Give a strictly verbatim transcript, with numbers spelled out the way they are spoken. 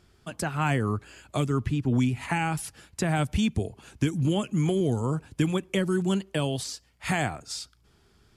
want to hire other people. We have to have people that want more than what everyone else has.